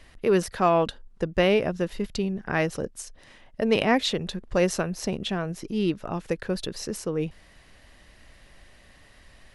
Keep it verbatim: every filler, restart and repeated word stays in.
It was called the Bay of the Fifteen Islets, and the action took place on Saint John's Eve off the coast of Sicily.